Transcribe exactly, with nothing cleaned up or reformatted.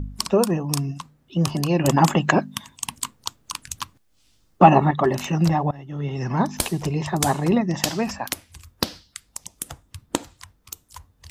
de un ingeniero en África para recolección de agua de lluvia y demás, que utiliza barriles de cerveza.